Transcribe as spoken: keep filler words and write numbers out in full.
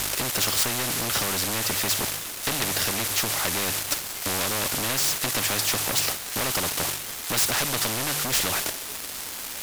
انت شخصيا من خوارزميات الفيسبوك اللي بتخليك تشوف حاجات وراء ناس انت مش عايز تشوفها اصلا ولا طلبتها. بس احب اطمنك مش لوحدك.